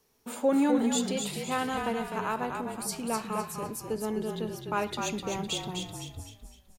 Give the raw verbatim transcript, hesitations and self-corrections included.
Euphonium entsteht ferner bei der Verarbeitung fossiler Harze, insbesondere des baltischen Bernsteins.